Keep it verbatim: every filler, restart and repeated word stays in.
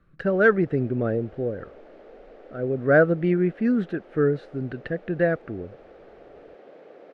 tell everything to my employer. I would rather be refused at first than detected afterward.